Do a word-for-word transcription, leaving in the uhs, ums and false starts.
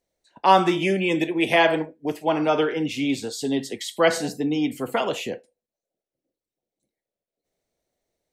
on the union that we have in, with one another in Jesus, and it expresses the need for fellowship.